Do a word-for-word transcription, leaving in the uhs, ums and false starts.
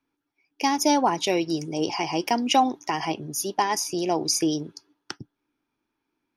家姐話聚賢里係喺金鐘，但係唔知巴士路線